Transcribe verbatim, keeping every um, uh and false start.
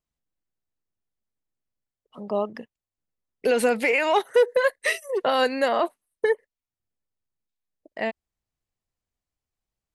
Van Gogh. Lo sapevo. Oh no.